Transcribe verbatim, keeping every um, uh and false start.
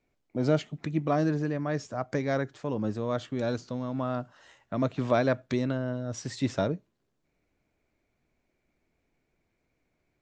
Mas eu acho que o Peaky Blinders ele é mais a pegada que tu falou, mas eu acho que o Yellowstone é uma, é uma que vale a pena assistir, sabe?